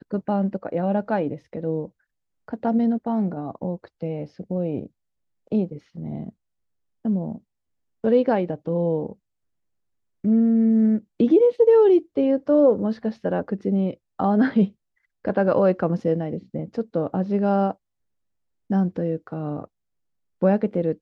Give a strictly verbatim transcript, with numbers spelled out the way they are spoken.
食パンとか柔らかいですけど、固めのパンが多くて、すごいいいですね。でも、それ以外だと、うーん、イギリス料理っていうと、もしかしたら口に合わない方が多いかもしれないですね。ちょっと味が、なんというか、ぼやけてる